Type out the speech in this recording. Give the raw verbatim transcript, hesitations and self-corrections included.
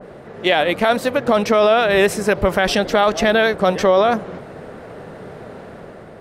Yeah, it comes with a controller. This is a professional twelve channel controller.